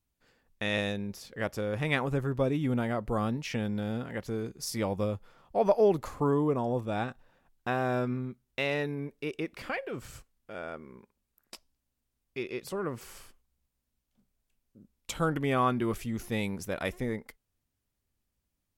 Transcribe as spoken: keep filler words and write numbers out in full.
And I got to hang out with everybody. You and I got brunch, and uh, I got to see all the all the old crew and all of that. Um, and it, it kind of um, it, it sort of turned me on to a few things that I think